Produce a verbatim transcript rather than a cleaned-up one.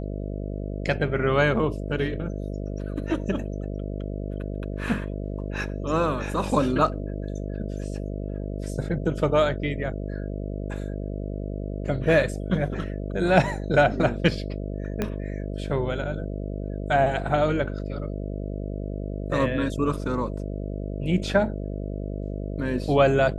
كتب الرواية وهو في الطريق. اه صح ولا لا؟ في سفينة الفضاء أكيد يعني. كان ده اسم. لا لا لا مش مش هو، لا لا. آه هقول لك اختيارات. طب آه ماشي، قول اختيارات. نيتشه ماشي ولا